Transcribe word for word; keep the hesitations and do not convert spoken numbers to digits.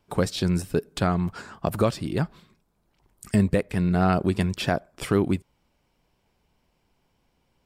questions that um, I've got here, and Beck can uh, we can chat through it with